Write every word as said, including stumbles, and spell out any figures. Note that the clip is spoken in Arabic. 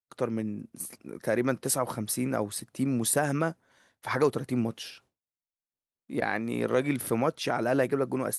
اكتر من س- تقريبا تسعة وخمسين او ستين مساهمة في حاجة و30 ماتش. يعني الراجل في ماتش على الاقل هيجيب لك جون